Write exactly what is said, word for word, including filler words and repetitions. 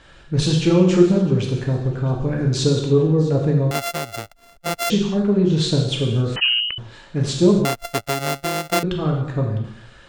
Missus Jones remembers the Kappa Kappa and says little or nothing on the subject. She heartily dissents from her and still hopes that there may be a good time coming